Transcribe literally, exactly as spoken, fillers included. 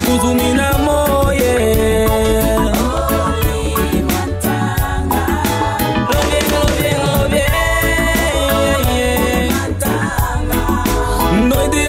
kuzumina moye Oli Mantanga Love, love, love Mantanga Noidi